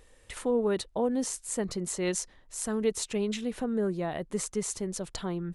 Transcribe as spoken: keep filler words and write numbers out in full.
Forward, honest sentences sounded strangely familiar at this distance of time.